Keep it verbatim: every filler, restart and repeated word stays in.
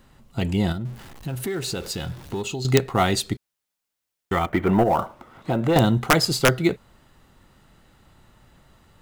again, and fear sets in. Bushels get priced because they drop even more. And then prices start to get